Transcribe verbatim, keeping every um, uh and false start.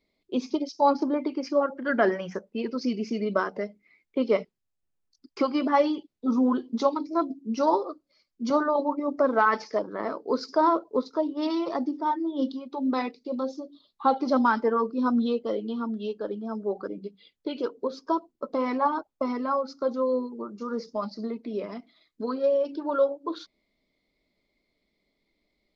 इसकी रिस्पॉन्सिबिलिटी किसी और पे तो डल नहीं सकती, ये तो सीधी सीधी बात है, ठीक है। क्योंकि भाई रूल जो मतलब जो जो लोगों के ऊपर राज कर रहा है उसका उसका ये अधिकार नहीं है कि तुम बैठ के बस हक जमाते रहो कि हम ये करेंगे हम ये करेंगे हम वो करेंगे, ठीक है। उसका पहला पहला उसका जो जो रिस्पॉन्सिबिलिटी है वो ये है कि वो लोगों को